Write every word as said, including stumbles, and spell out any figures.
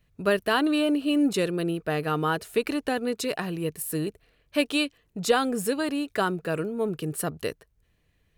برطانویَن ہٕنٛدۍ جرمٔنی پیغامات فکرِ ترنٕچہِ اہلیتہٕ سۭتۍ ہیٚکہِ جنگ زٕ ؤری کم کرُن مُمکن سپدِتھ۔